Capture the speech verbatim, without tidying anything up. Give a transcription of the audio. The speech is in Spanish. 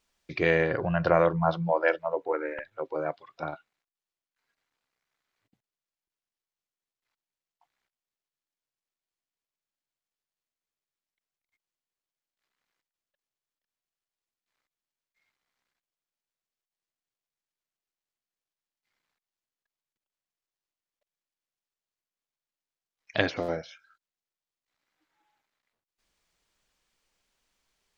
y que un entrenador más moderno lo puede, lo puede aportar. Eso es.